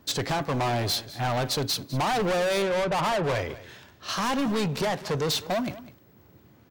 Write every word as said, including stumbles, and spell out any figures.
to compromise, Alex. It's my way or the highway. How did we get to this point?